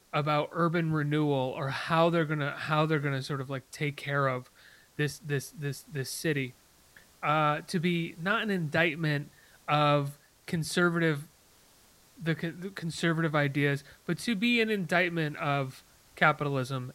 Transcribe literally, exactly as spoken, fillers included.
about urban renewal, or how they're gonna how they're gonna sort of like take care of this this this this city, uh, to be not an indictment of conservative the, the conservative ideas, but to be an indictment of capitalism